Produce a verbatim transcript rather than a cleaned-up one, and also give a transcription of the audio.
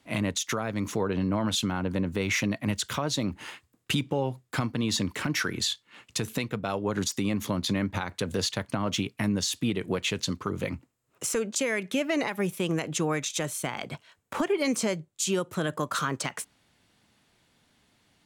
and it's driving forward an enormous amount of innovation, and it's causing people, companies, and countries to think about what is the influence and impact of this technology and the speed at which it's improving. So, Jared, given everything that George just said, put it into geopolitical context.